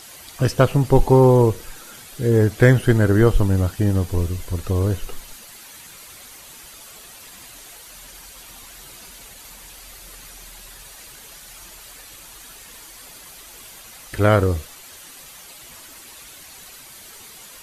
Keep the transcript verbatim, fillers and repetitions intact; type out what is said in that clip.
Estás un poco eh, tenso y nervioso, me imagino, por, por todo esto. Claro,